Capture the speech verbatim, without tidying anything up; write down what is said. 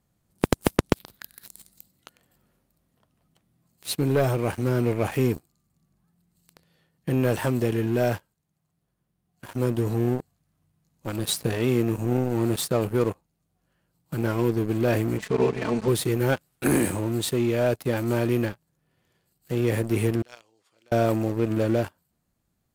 بسم الله الرحمن الرحيم. إن الحمد لله نحمده ونستعينه ونستغفره ونعوذ بالله من شرور أنفسنا ومن سيئات أعمالنا. من يهده الله فلا مضل له